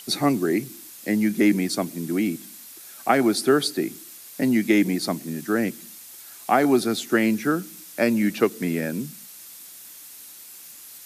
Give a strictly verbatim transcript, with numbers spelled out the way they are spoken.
was hungry, and you gave me something to eat. I was thirsty, and you gave me something to drink. I was a stranger, and you took me in.